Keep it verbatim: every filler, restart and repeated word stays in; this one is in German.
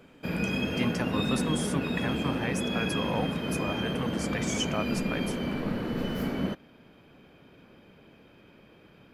Den Terrorismus zu bekämpfen heißt also auch, zur Erhaltung des Rechtsstaates beizutragen.